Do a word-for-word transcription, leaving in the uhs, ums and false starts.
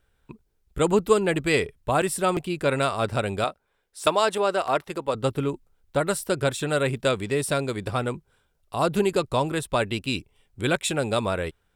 ప్రభుత్వం నడిపే పారిశ్రామికీకరణ ఆధారంగా సమాజవాద ఆర్థిక పద్ధతులు, తటస్థ ఘర్షణ రహిత విదేశాంగ విధానం ఆధునిక కాంగ్రెస్ పార్టీకి విలక్షణంగా మారాయి.